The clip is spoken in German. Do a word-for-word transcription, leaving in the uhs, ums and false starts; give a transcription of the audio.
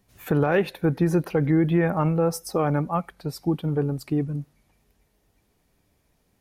Vielleicht wird diese Tragödie Anlass zu einem Akt des guten Willens geben.